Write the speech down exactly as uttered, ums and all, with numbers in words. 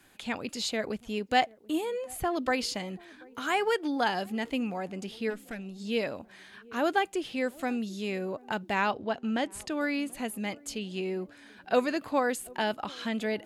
Can't wait to share it with you. But in celebration, I would love nothing more than to hear from you. I would like to hear from you about what Mud Stories has meant to you over the course of one hundred